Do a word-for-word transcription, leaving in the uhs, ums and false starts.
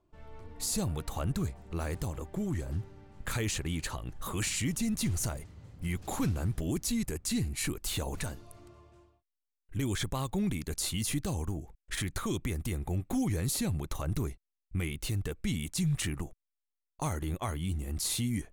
项目团队来到了孤园，开始了一场和时间竞赛与困难搏击的建设挑战。六十八公里的崎岖道路是特变电工孤园项目团队每天的必经之路。二零二一年七月，